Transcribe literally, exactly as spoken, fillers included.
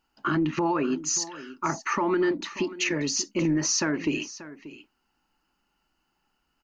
and voids are prominent features in the survey.